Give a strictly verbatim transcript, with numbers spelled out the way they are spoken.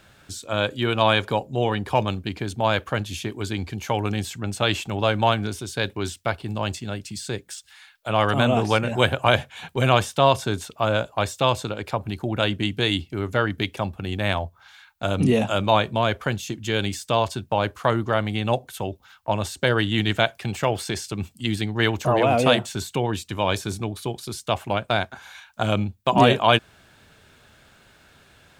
Uh, you and I have got more in common because my apprenticeship was in control and instrumentation, although mine, as I said, was back in nineteen eighty-six. And I remember oh, nice, when, yeah. when I when I started, I, I started at a company called A B B, who are a very big company now. Um, yeah. Uh, my my apprenticeship journey started by programming in Octal on a Sperry Univac control system using reel-to-reel oh, wow, tapes yeah. as storage devices and all sorts of stuff like that. Um, but yeah. I. I